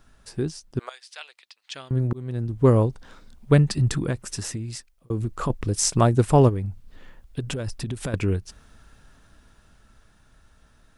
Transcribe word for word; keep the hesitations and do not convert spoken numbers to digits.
The most delicate and charming women in the world went into ecstasies over couplets like the following, addressed to the Federates.